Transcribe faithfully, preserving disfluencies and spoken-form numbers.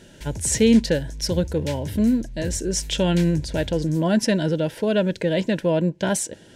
Jahrzehnte zurückgeworfen. Es ist schon zweitausendneunzehn, also davor, damit gerechnet worden, dass